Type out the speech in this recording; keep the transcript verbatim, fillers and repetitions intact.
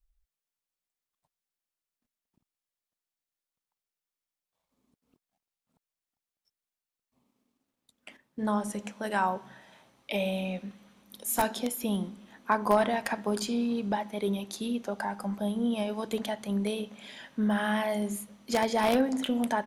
Nossa, que legal. É, Só que assim, agora acabou de baterem aqui, tocar a campainha, eu vou ter que atender, mas já já eu entro em contato